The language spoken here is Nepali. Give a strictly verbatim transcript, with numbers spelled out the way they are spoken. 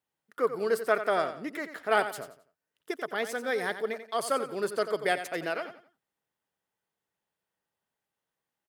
को गुणस्तर त निकै खराब छ। के तपाईसँग यहाँ कुनै असल गुणस्तरको ब्याट छैन र?